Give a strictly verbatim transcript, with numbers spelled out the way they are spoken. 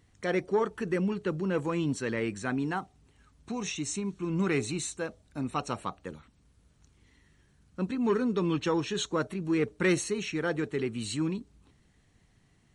care cu oricât de multă bunăvoință le-a examina, pur și simplu nu rezistă în fața faptelor. În primul rând, domnul Ceaușescu atribuie presei și radioteleviziunii